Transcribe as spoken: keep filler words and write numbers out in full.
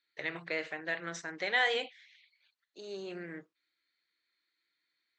tenemos que defendernos ante nadie. Y